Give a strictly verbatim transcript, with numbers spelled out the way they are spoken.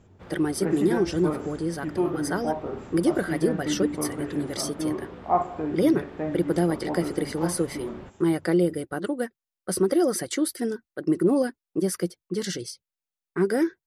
Тормозит меня уже на входе из актового зала, где проходил большой педсовет университета. Лена, преподаватель кафедры философии, моя коллега и подруга, посмотрела сочувственно, подмигнула, дескать, держись. Ага,